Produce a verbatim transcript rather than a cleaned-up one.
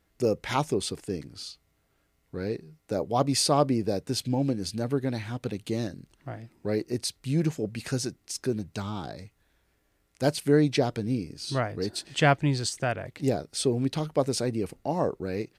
the pathos of things, right? That wabi-sabi, that this moment is never going to happen again. Right. Right. It's beautiful because it's going to die. That's very Japanese. Right. right. Japanese aesthetic. Yeah. So when we talk about this idea of art, right,